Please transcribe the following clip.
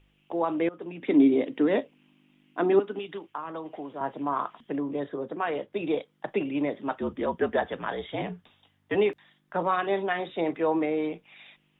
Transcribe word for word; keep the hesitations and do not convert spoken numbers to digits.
ကိုကမေယုသမီးဖြစ်နေတဲ့အတွက်အမျိုးသမီးတို့အားလုံးကိုစားကျမဘယ်လိုလဲဆိုတော့ကျမရဲ့သိတဲ့အသိလေးနဲ့ကျမပြောပြောပြောပြချင်ပါတယ်ရှင်ဒီနေ့ကဘာနဲ့နှိုင်းရှင်ပြောမယ်